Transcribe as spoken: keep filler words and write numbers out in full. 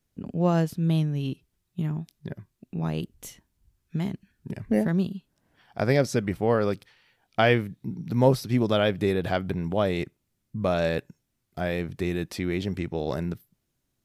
was mainly, you know, yeah. white men. Yeah. yeah. For me. I think I've said before, like, I've, the most of the people that I've dated have been white, but I've dated two Asian people, and the,